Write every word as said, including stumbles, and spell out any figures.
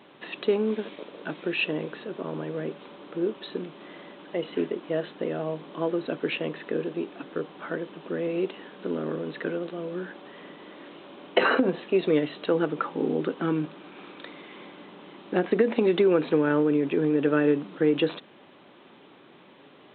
lifting the upper shanks of all my right loops, and I see that yes, they all, all those upper shanks go to the upper part of the braid, the lower ones go to the lower. Excuse me, I still have a cold. Um, that's a good thing to do once in a while when you're doing the divided braid, just